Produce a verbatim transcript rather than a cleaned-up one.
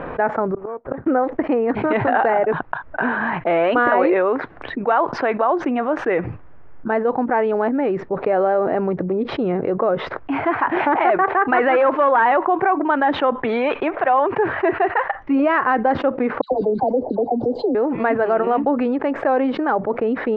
da ação dos outros? Não tenho, sério. É, então, Mas... eu igual, sou igualzinha a você. Mas eu compraria um Hermès, porque ela é muito bonitinha, eu gosto. É, mas aí eu vou lá, eu compro alguma na Shopee e pronto. Se a, a da Shopee for bem parecida, eu compro, mas agora o Lamborghini tem que ser original, porque enfim...